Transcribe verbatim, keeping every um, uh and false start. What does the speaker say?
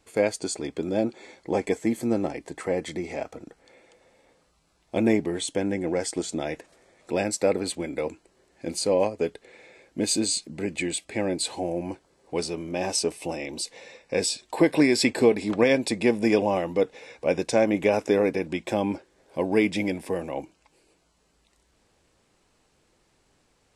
fast asleep, and then, like a thief in the night, the tragedy happened. A neighbor, spending a restless night, glanced out of his window and saw that Missus Bridger's parents' home was a mass of flames. As quickly as he could, he ran to give the alarm, but by the time he got there, it had become a raging inferno.